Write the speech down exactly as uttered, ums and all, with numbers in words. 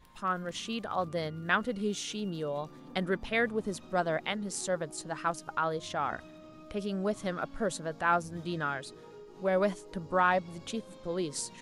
upon Rashid al-Din mounted his she-mule and repaired with his brother and his servants to the house of Ali Shar, taking with him a purse of a thousand dinars, wherewith to bribe the chief of police